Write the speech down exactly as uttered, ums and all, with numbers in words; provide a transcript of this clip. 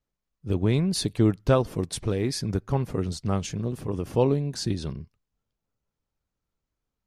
The win secured Telford's place in the Conference National for the following season.